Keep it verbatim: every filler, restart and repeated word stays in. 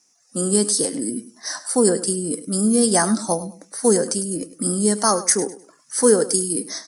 名曰铁驴；复有地狱，名曰羊童；复有地狱，名曰抱柱；复有地狱，